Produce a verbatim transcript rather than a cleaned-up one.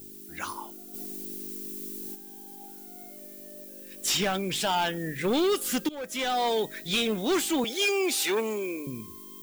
扰。江山如此多娇，引无数英雄